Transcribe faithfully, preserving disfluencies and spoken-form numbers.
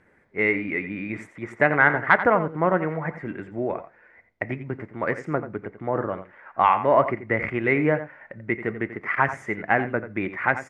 ي- يس- يستغنى عنها حتى لو هتتمرن يوم واحد في الاسبوع. اديك بتتم... اسمك بتتمرن، اعضائك الداخليه بت... بتتحسن، قلبك بيتحسن.